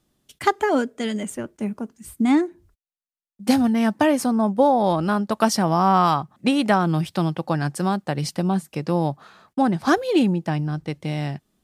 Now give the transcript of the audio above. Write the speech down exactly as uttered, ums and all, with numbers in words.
肩を打ってるんですよっていうことですね。でもね、やっぱりその某なんとか社はリーダーの人のところに集まったりしてますけど、もうねファミリーみたいになってて、